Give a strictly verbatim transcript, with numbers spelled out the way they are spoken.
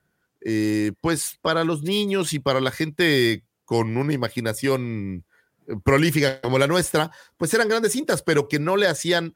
eh, pues para los niños y para la gente con una imaginación prolífica como la nuestra, pues eran grandes cintas, pero que no le hacían